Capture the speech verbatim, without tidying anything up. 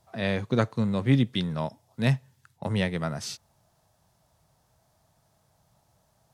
えー、福田くんのフィリピンのねお土産話。